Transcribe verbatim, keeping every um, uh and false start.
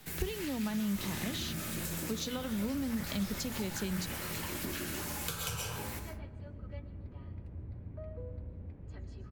putting your money in cash, which a lot of women in particular tend to.